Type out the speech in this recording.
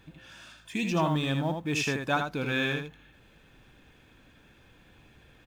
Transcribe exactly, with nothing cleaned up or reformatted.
توی جامعه ما به شدت داره